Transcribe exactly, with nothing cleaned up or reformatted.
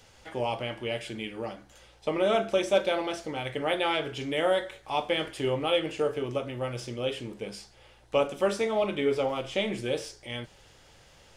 op amp we actually need to run. So I'm going to go ahead and place that down on my schematic, and right now I have a generic op amp two. I'm not even sure if it would let me run a simulation with this. But the first thing I want to do is I want to change this, and